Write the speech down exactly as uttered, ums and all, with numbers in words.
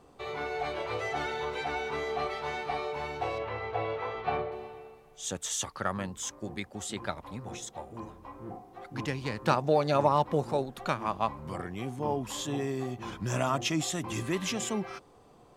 Set sakrament z kubiku si kápni božskou. Kde je ta voňavá pochoutka? Brnivou si, neráčej se divit, že jsou